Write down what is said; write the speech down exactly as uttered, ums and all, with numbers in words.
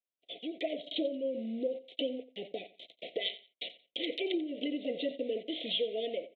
You guys don't know nothing about that. Anyways, ladies and gentlemen, this is your warning.